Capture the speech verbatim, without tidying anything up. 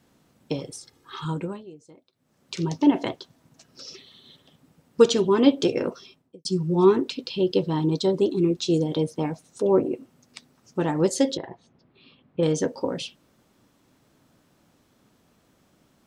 is how do I use it to my benefit? What you want to do is you want to take advantage of the energy that is there for you. What I would suggest is, of course,